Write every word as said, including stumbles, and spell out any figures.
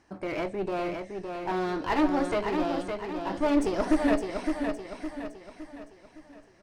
there every day. Every day. Um, I don't post every day. I plan to.